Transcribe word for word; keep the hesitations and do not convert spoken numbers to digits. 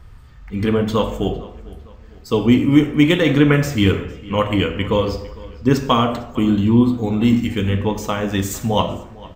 increments of four. So we, we, we get increments here, not here, because this part we will use only if your network size is small.